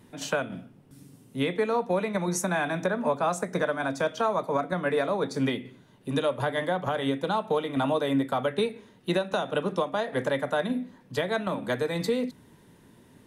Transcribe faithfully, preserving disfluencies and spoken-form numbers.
షన్ ఏపీలో పోలింగ్ ముగిసిన అనంతరం ఒక ఆసక్తికరమైన చర్చ ఒక వర్గం మీడియాలో వచ్చింది. ఇందులో భాగంగా భారీ ఎత్తున పోలింగ్ నమోదైంది కాబట్టి ఇదంతా ప్రభుత్వంపై వ్యతిరేకత అని, జగన్ను గద్దెదించి